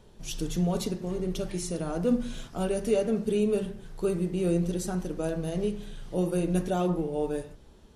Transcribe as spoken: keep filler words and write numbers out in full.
što ću moći da ponudim čak i sa radom, ali eto jedan primjer koji bi bio interesantan bar meni, ovaj, na tragu ove